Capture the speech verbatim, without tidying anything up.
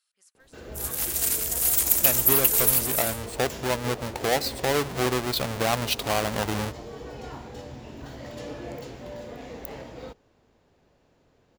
Entweder können sie einen vorprogrammierten Kurs folgen oder sich an Wärmestrahlern orientieren.